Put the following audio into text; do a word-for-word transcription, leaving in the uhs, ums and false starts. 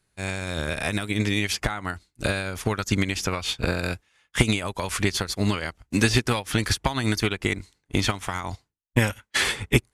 Uh, en ook in de Eerste Kamer, uh, voordat hij minister was, uh, ging hij ook over dit soort onderwerpen. Er zit wel flinke spanning natuurlijk in, in zo'n verhaal. Ja, ik